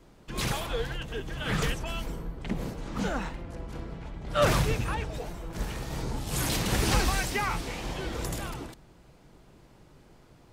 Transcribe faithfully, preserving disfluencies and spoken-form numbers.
超的日子就在前方。别开火！快放下！